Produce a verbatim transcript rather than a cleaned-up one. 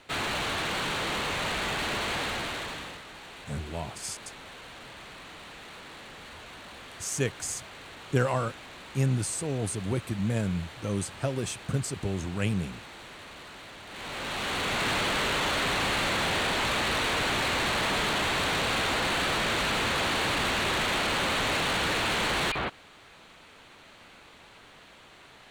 and lost. Six, there are in the souls of wicked men those hellish principles reigning.